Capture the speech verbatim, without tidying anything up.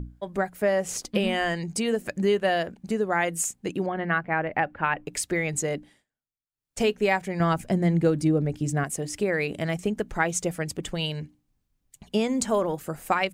breakfast mm-hmm. and do the do the do the rides that you want to knock out at Epcot, experience it, take the afternoon off, and then go do a Mickey's Not So Scary. And I think the price difference between in total for five